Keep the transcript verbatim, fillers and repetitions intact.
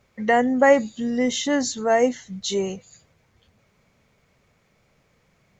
Done by Blish's wife, J.